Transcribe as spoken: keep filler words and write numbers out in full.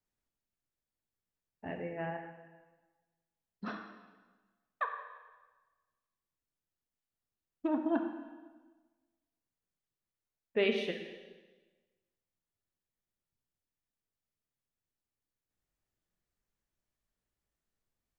अरे यार। स्पेशल।